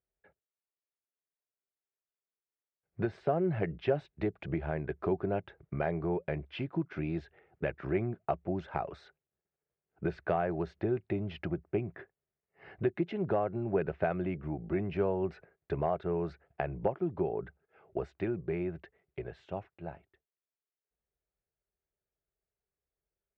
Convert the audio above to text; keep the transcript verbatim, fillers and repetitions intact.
The sun had just dipped behind the coconut, mango, and chiku trees that ring Appu's house. The sky was still tinged with pink. The kitchen garden where the family grew brinjals, tomatoes, and bottle gourd was still bathed in a soft light.